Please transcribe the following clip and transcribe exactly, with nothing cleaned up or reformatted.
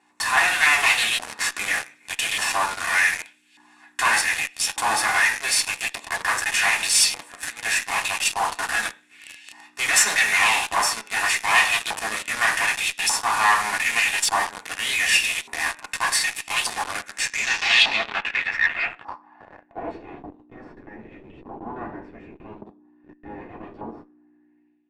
Teilnehmer spielen bitte die Folgen ein. Tolles Erlebnis, tolles Ereignis und wirklich ein ganz entscheidendes Ziel für viele Sportler und Sportlerinnen. Die wissen genau, was mit ihrer Sportart natürlich immer deutlich besser haben und immer in der zweiten Riege stehen werden. Und trotzdem freuen sich aber mit dem Spiel und eben natürlich das Tempo. Wenn eben nicht Corona dazwischen kommt, aber sonst